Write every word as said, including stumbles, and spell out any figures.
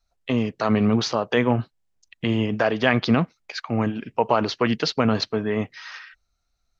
Eh, también me gustaba Tego, eh, Daddy Yankee, ¿no? Que es como el, el papá de los pollitos. Bueno, después de